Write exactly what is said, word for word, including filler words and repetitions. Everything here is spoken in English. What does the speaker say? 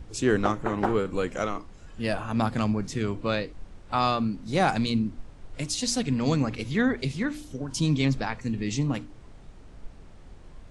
So you're knocking on wood. Like, I don't... Yeah, I'm knocking on wood too. But, um, yeah, I mean, it's just, like, annoying. Like, if you're if you're fourteen games back in the division, like,